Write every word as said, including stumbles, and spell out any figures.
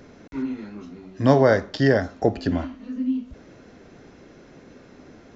новая киа оптима